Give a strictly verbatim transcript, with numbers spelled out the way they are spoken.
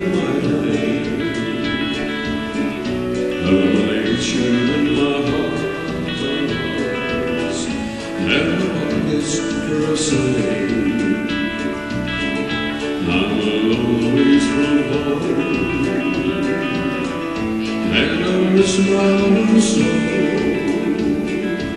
And I miss my own soul.